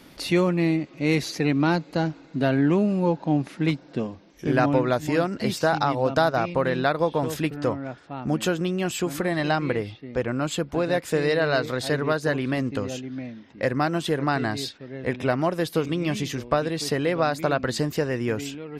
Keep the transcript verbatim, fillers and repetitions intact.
La población está agotada por el largo conflicto. Muchos niños sufren el hambre, pero no se puede acceder a las reservas de alimentos. Hermanos y hermanas, el clamor de estos niños y sus padres se eleva hasta la presencia de Dios.